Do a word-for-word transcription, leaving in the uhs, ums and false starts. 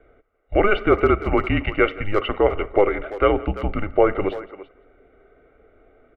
Morjesta ja tervetuloa Geekikästin jakso kahden pariin. Täällä on tuttu tyyli paikalla.